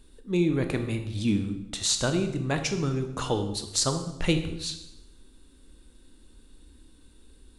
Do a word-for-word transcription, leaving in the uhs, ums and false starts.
Let me recommend you to study the matrimonial columns of some of the papers.